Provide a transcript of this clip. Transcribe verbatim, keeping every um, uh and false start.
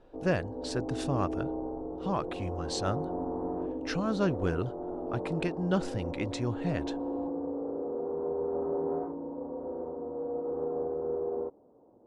Then said the father, Hark you, my son, try as I will, I can get nothing into your head.